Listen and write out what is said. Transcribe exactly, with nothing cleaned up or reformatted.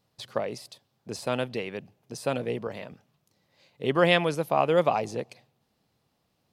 Christ, the son of David, the son of Abraham. Abraham was the father of Isaac,